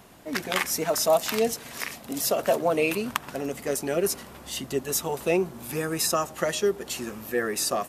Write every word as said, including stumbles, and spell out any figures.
There you go. See how soft she is? And you saw at that one eighty. I don't know if you guys noticed. She did this whole thing. Very soft pressure, but she's a very soft